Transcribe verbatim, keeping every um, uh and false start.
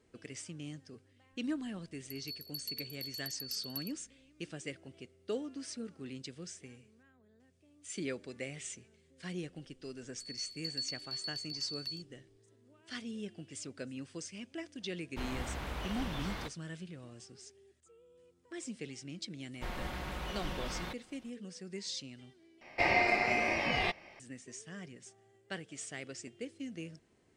o crescimento, e meu maior desejo é que consiga realizar seus sonhos e fazer com que todos se orgulhem de você. Se eu pudesse, faria com que todas as tristezas se afastassem de sua vida. Faria com que seu caminho fosse repleto de alegrias e momentos maravilhosos. Mas, infelizmente, minha neta, não posso interferir no seu destino. Necessárias para que saiba se defender